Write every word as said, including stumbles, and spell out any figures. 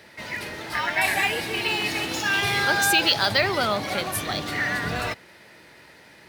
Look, see, the other little kids like it.